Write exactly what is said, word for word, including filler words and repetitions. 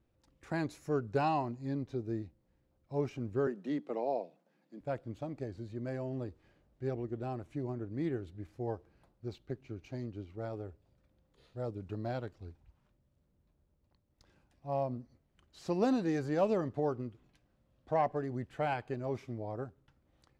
transfer down into the ocean very deep at all. In fact, in some cases, you may only be able to go down a few hundred meters before this picture changes rather, rather dramatically. Um, salinity is the other important property we track in ocean water.